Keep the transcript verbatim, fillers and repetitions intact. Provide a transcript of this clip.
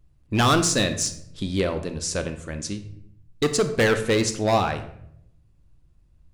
"Nonsense!" he yelled in a sudden frenzy. "It's a barefaced lie."